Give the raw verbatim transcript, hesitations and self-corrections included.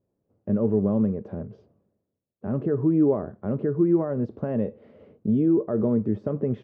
and overwhelming at times. I don't care who you are. I don't care who you are on this planet. You are going through something